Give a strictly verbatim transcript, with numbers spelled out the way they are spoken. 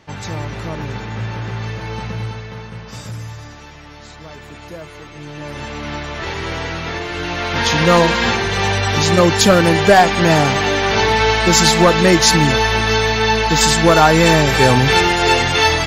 Tom coming. It's life or death with me, man. But you know, there's no turning back now. This is what makes me. This is what I am. Feel me?